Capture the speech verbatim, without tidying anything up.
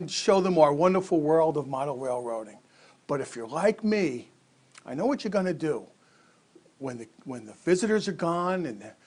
show them our wonderful world of model railroading. But if you're like me, I know what you're going to do. When the, when the visitors are gone and the